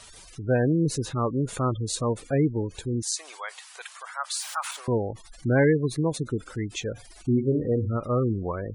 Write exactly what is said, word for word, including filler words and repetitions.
Then Missus Houghton found herself able to insinuate that perhaps, after all, Mary was not a good creature, even in her own way.